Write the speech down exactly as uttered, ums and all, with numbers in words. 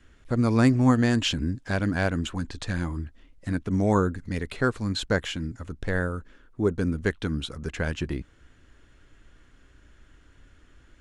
From the Langmore mansion, Adam Adams went to town, and at the morgue made a careful inspection of the pair who had been the victims of the tragedy.